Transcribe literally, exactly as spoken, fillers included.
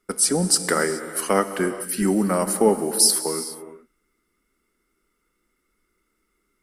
Stationsguy? Fragte Fiona vorwurfsvoll.